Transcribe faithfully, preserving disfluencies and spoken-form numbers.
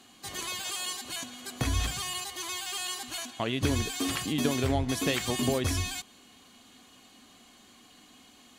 Oh, you're doing, you're doing the wrong mistake, boys.